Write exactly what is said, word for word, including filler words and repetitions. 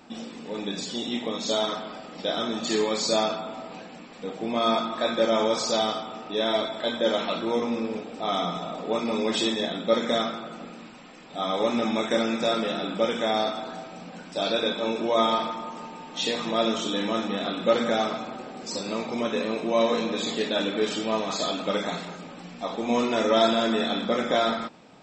wanda cikin ikonsa da amincewarsa da kuma kaddarawarsa ya kaddara haduwarmu a wannan washe mai albarka a wannan makaranta mai albarka tare da ɗan uwa Sheikh Malam Suleiman mai albarka, sannan kuma da ‘yan uwa waɗanda suke ɗalibai su ma masu albarka a kuma wannan rana mai albarka